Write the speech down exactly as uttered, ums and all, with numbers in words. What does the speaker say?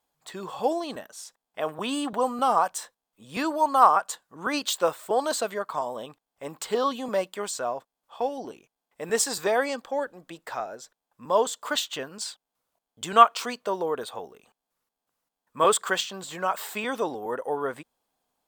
to holiness. And we will not, you will not reach the fullness of your calling until you make yourself holy. And this is very important because most Christians do not treat the Lord as holy. Most Christians do not fear the Lord or revere